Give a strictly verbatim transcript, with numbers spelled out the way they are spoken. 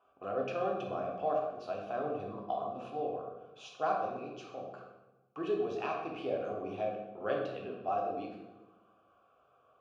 When I returned to my apartments I found him on the floor, strapping a trunk. Brigitte was at the piano we had rented by the week.